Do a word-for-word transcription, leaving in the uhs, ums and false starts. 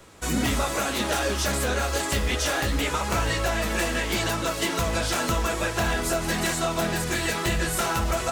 Мимо пролетают счастье, радость и печаль. Мимо пролетает время, и нам вновь немного жаль. Но мы пытаемся взлететь снова без крыльев в небеса.